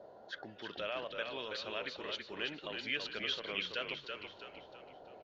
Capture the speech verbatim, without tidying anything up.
Es comportarà la pèrdua del salari corresponent als dies que no s'ha realitzat el